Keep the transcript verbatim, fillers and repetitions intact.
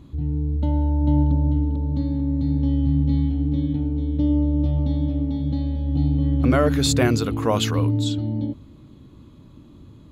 America stands at a crossroads.